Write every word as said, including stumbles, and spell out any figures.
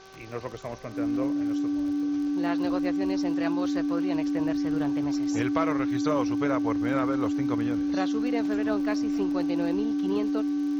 y no es lo que estamos planteando en estos momentos. Las negociaciones entre ambos se podrían extenderse durante meses. El paro registrado supera por primera vez los cinco millones. Tras subir en febrero en casi cincuenta y nueve mil quinientos...